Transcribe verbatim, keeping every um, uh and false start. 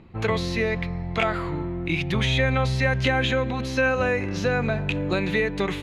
trosiek prachu. Ich duše nosia ťažobu celej zeme, len vietor